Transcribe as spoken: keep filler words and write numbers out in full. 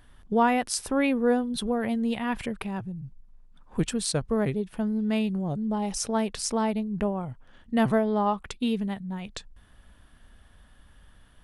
Wyatt's three rooms were in the after cabin, which was separated from the main one by a slight sliding door, never locked even at night.